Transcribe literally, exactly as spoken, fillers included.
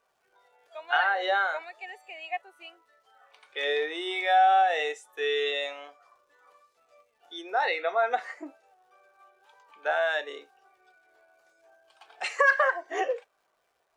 ¿Cómo, ah, ya. ¿Cómo quieres que diga tu sim? Que diga, este... Y Darik nomás, ¿no? Darik.